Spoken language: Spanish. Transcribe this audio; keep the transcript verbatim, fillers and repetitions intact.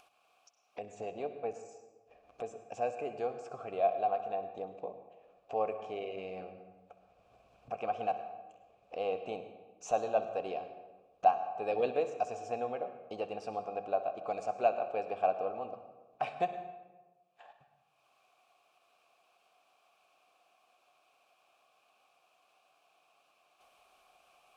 ¿En serio? Pues, pues, ¿sabes qué? Yo escogería la máquina del tiempo porque, porque imagínate, eh, Tin, sale la lotería, ta, te devuelves, haces ese número y ya tienes un montón de plata y con esa plata puedes viajar a todo el mundo.